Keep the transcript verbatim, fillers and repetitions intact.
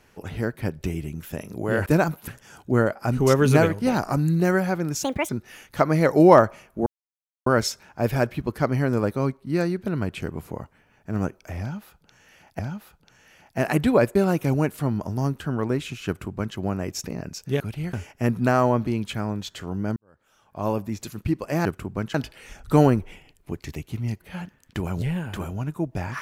haircut dating thing where yeah. then I'm where I'm whoever's never, yeah I'm never having the same person cut my hair, or worse, I've had people cut my hair and they're like, oh yeah, you've been in my chair before, and I'm like, I have I have and I do I feel like I went from a long-term relationship to a bunch of one-night stands. Yeah, good hair. And now I'm being challenged to remember all of these different people and to a bunch and going, what did they give me a cut? Do I yeah. do I want to go back?